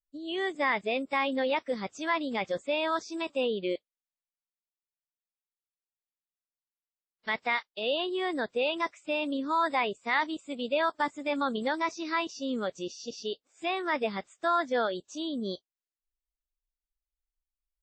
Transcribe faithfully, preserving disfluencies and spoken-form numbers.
ユーザー全体の約はちわりが女性を占めている。また、エーユー の定額制見放題サービスビデオパスでも見逃し配信を実施し、せんわで初登場いちいに。